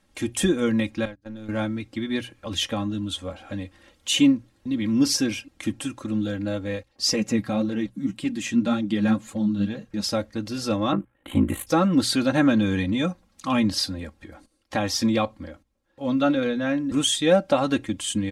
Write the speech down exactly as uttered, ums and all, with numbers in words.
kötü örneklerden öğrenmek gibi bir alışkanlığımız var. Hani Çin, ne bileyim Mısır kültür kurumlarına ve S T K'ları ülke dışından gelen fonları yasakladığı zaman Hindistan Mısır'dan hemen öğreniyor, aynısını yapıyor. Tersini yapmıyor. Ondan öğrenen Rusya daha da kötüsünü yapıyor.